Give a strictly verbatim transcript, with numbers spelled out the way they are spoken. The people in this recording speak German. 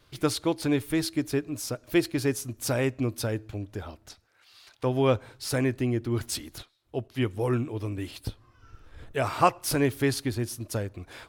dass Gott seine festgesetzten, festgesetzten Zeiten und Zeitpunkte hat. Da, wo er seine Dinge durchzieht, ob wir wollen oder nicht. Er hat seine festgesetzten Zeiten.